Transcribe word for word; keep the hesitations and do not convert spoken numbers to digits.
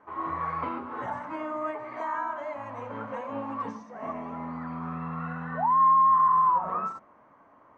Left me without anything to say.